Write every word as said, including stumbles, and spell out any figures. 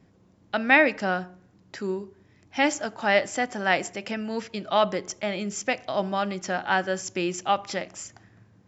America too has acquired satellites that can move in orbit and inspect or monitor other space objects